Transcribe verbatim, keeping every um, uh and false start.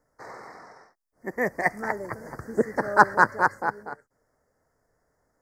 Vale, sí, sí, todo,